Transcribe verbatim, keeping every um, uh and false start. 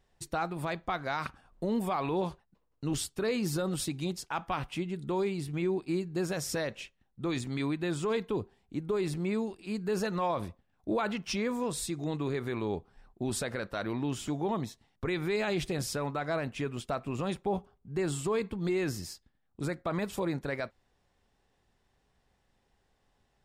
O Estado vai pagar um valor nos três anos seguintes a partir de dois mil e dezessete, dois mil e dezoito e dois mil e dezenove. O aditivo, segundo revelou o secretário Lúcio Gomes, prevê a extensão da garantia dos tatuzões por dezoito meses. Os equipamentos foram entregues